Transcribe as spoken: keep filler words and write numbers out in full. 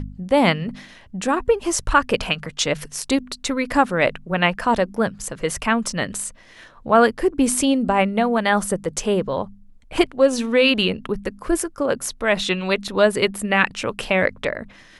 Then, dropping his pocket handkerchief, stooped to recover it when I caught a glimpse of his countenance. While it could be seen by no one else at the table, it was radiant with the quizzical expression which was its natural character.